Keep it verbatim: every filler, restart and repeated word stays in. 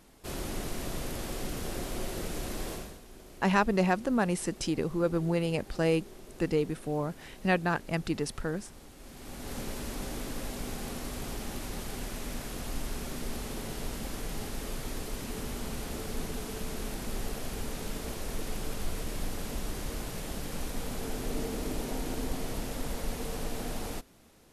I happened to have the money, said Tito, who had been winning at play the day before, and had not emptied his purse.